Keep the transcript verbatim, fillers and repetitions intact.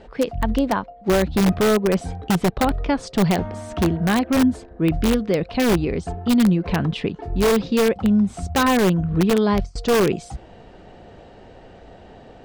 Quit, I've given up. Work in Progress is a podcast to help skilled migrants rebuild their careers in a new country. You'll hear inspiring real-life stories,